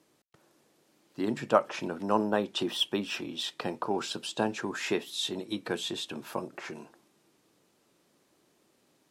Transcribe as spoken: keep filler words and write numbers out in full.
The introduction of non-native species can cause substantial shifts in ecosystem function.